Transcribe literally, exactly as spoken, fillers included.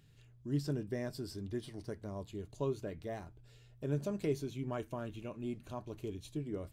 Recent advances in digital technology have closed that gap, and in some cases you might find you don't need complicated studio